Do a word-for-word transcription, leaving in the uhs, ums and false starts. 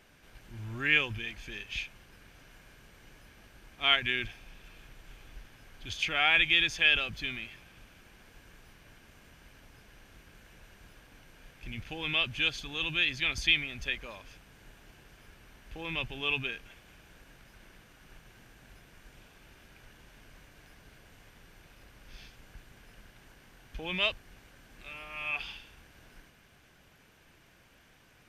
Real big fish. Alright, dude. Just try to get his head up to me. Can you pull him up just a little bit? He's going to see me and take off. Pull him up a little bit. Pull him up. Uh,